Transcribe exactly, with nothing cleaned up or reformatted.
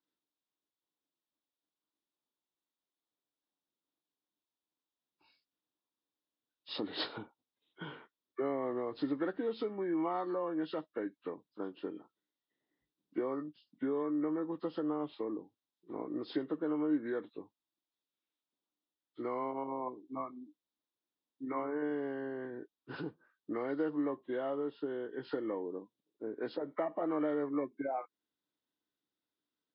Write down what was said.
Solita. No, no, si supieras que yo soy muy malo en ese aspecto, Franchella. Yo, yo no me gusta hacer nada solo. No, no siento que no me divierto. No, no, no he, no he desbloqueado ese, ese logro. Eh, Esa etapa no la he desbloqueado.